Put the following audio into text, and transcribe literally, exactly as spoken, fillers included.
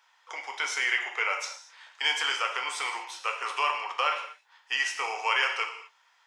Cum puteți să-i recuperați? Bineînțeles, dacă nu sunt rupți, dacă sunt doar murdari, există o variantă